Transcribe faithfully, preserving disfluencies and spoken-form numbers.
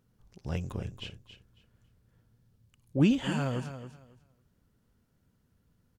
language. We have